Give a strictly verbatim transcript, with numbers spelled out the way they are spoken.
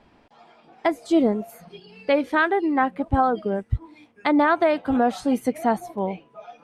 As students, they founded an a cappella group, and now they are commercially successful.